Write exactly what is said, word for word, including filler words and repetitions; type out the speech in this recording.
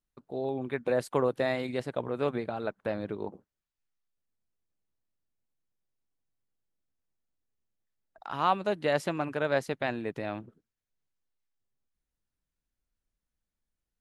को उनके dress code होते हैं, एक जैसे कपड़े होते हैं, वो बेकार लगता है मेरे को। हाँ मतलब जैसे मन करे वैसे पहन लेते हैं हम।